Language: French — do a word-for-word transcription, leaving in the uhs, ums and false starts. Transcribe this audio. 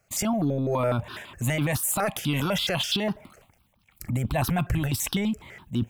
aux euh, investisseurs qui recherchaient des placements plus risqués, des